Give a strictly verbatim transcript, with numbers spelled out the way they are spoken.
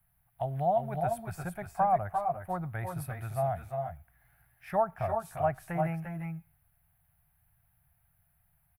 along, along with the specific, with the specific products, products for the basis, for the basis of, design. of design. Shortcuts, Shortcuts like stating, like stating